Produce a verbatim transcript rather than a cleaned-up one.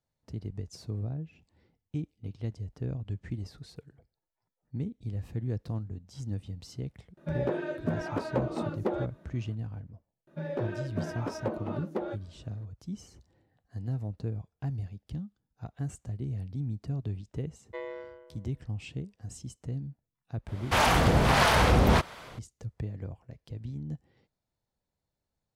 les bêtes sauvages et les gladiateurs depuis les sous-sols. Mais il a fallu attendre le dix-neuvième siècle pour que l'ascenseur se déploie plus généralement. En dix-huit cent cinquante-deux, Elisha Otis, un inventeur américain, a installé un limiteur de vitesse qui déclenchait un système appelé qui stoppait alors la cabine